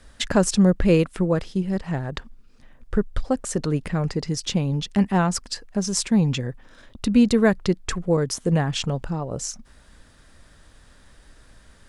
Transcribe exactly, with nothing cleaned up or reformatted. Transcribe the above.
The customer paid for what he had had, perplexedly counted his change, and asked, as a stranger, to be directed towards the National Palace.